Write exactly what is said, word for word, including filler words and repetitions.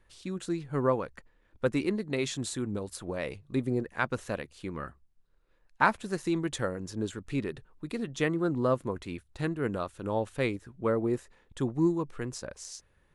hugely heroic, but the indignation soon melts away, leaving an apathetic humor. After the theme returns and is repeated, we get a genuine love motif, tender enough in all faith wherewith to woo a princess.